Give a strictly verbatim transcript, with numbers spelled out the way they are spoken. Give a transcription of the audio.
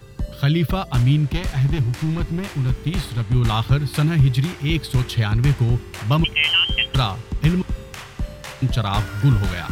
خلیفہ امین کے عہد حکومت میں انتیس ربیع الاخر سنہ ہجری ایک سو چھیانوے کو بم علم چراغ گل ہو گیا۔